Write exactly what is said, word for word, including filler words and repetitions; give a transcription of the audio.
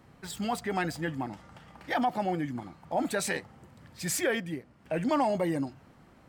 small scale miners in Jumano. Yeah, Macam on Jumano. Om Chase. She see idea. A Jumano by Yeno.